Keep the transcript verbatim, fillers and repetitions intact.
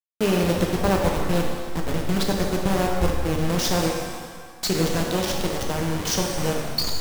Eh, le preocupa la corrupción. La población está preocupada porque no sabe si los datos que nos dan son fiables.